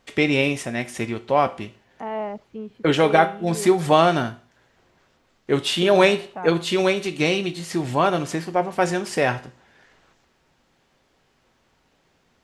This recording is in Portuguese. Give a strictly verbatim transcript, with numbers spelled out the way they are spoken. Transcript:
experiência, né? Que seria o top. É, sim, Eu jogar com fiquei. Sylvana. Eu tinha um, end, eu Tá. tinha um endgame de Sylvana, não sei se eu tava fazendo certo.